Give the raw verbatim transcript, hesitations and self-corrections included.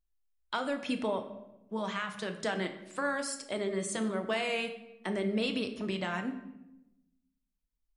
other people will have to have done it first and in a similar way, and then maybe it can be done.